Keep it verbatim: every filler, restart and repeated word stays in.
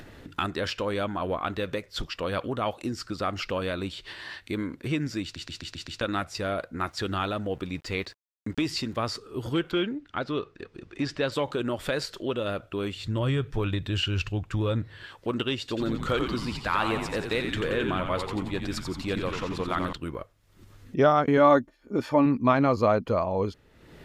an der Steuermauer, an der Wegzugsteuer oder auch insgesamt steuerlich im hinsichtlich der nationaler Mobilität ein bisschen was rütteln? Also ist der Sockel noch fest oder durch neue politische Strukturen und Richtungen könnte sich da jetzt eventuell mal was tun? Wir diskutieren doch schon so lange drüber. Ja, Jörg, von meiner Seite aus.